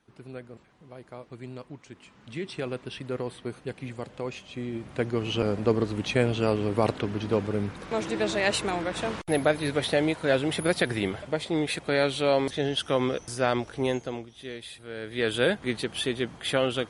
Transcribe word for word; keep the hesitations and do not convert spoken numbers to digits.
Bajka powinna uczyć dzieci, ale też i dorosłych jakichś wartości, tego, że dobro zwycięża, że warto być dobrym. Możliwe, że Jaś Małgosia. Najbardziej z baśniami kojarzą mi się bracia Grimm. Baśnie mi się kojarzą z księżniczką zamkniętą gdzieś w wieży, gdzie przyjedzie książę,